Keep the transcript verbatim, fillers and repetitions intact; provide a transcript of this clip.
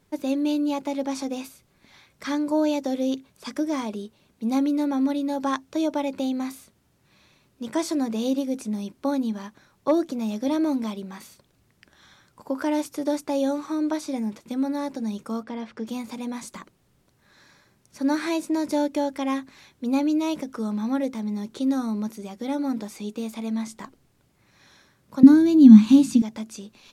前面にあたる場所です。環濠や土塁、柵があり、南の守りの場と呼ばれています。にカ所の出入り口の一方には大きな櫓門があります。ここから出土したよんほん柱の建物跡の遺構から復元されました。その配置の状況から南内郭を守るための機能を持つ櫓門と推定されました。この上には兵士が立ち、